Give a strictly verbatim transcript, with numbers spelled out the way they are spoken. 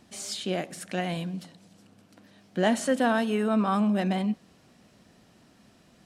she exclaimed, "Blessed are you among women,